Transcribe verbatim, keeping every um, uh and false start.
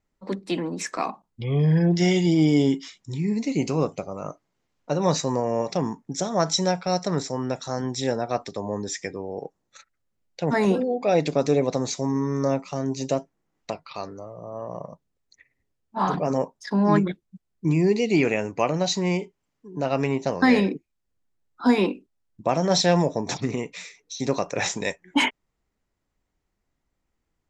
残ってるんですか？ニューデリー、ニューデリーどうだったかな。あ、でもその、多分、ザ街中は多分そんな感じじゃなかったと思うんですけど、多分はい。郊外とか出れば多分そんな感じだったかな。あ、僕あの、ニそうです。ニューデリーよりあのバラナシに長めにいたので、はい。はい。バラナシはもう本当にひどかったですね。